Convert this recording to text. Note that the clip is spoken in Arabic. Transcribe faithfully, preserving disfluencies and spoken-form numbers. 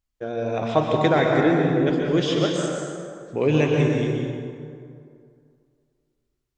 احطه كده على الجريل ياخد وش بس. بقول لك ايه،